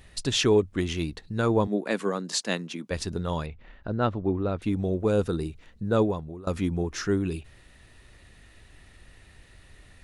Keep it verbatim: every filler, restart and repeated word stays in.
Rest assured, Brigitte, no one will ever understand you better than I. Another will love you more worthily. No one will love you more truly.